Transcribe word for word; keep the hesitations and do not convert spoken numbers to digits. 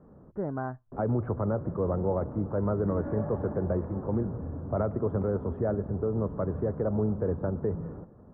tema. Hay mucho fanático de Van Gogh aquí, hay más de novecientos setenta y cinco mil fanáticos en redes sociales, entonces nos parecía que era muy interesante